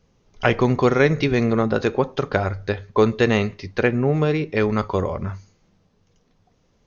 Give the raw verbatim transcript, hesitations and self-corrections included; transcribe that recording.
Ai concorrenti vengono date quattro carte, contenenti tre numeri e una corona.